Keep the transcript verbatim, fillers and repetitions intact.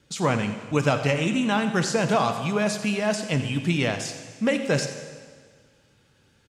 Running with up to eighty-nine percent off U S P S and U P S. Make this